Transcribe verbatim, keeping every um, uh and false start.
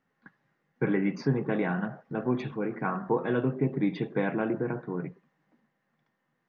Per l'edizione italiana la voce fuori campo è la doppiatrice Perla Liberatori.